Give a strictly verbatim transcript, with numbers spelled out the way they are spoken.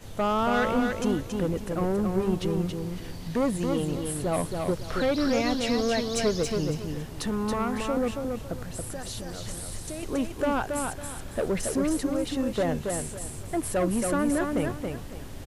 far and deep in its own region, busying itself with preternatural activity to marshal a, a procession of stately thoughts that were soon to issue thence. And so he saw nothing.